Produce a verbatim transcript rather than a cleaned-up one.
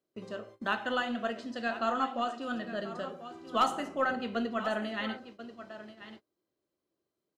డాక్టర్లు ఆయన పరీక్షించగా corona positive అని నిర్ధారించారు. శ్వాస తీసుకోవడానికి ఇబ్బంది పడ్డారని ఆయన ఇబ్బంది పడ్డారని ఆయన